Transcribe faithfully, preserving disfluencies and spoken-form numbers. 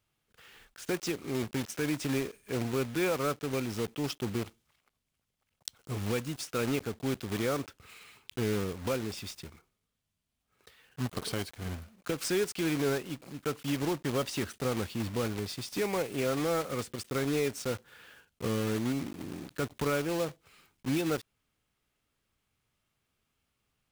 Кстати, представители эм вэ дэ ратовали за то, чтобы вводить в стране какой-то вариант э, бальной системы. Ну, как в советские времена. Как в советские времена и как в Европе, во всех странах есть бальная система, и она распространяется, э, как правило, не на